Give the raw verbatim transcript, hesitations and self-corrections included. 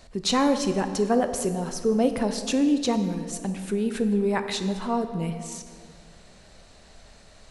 The charity that develops in us will make us truly generous and free from the reaction of hardness.